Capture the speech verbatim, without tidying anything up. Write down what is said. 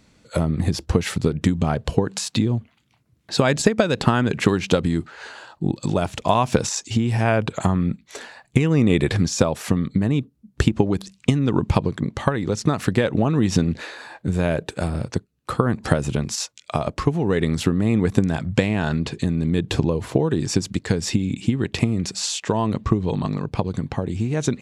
um, his push for the Dubai Ports deal. So I'd say by the time that George W. left office, he had um, alienated himself from many people within the Republican Party. Let's not forget one reason that uh, the current president's uh, approval ratings remain within that band in the mid to low forties is because he he retains strong approval among the Republican Party. He hasn't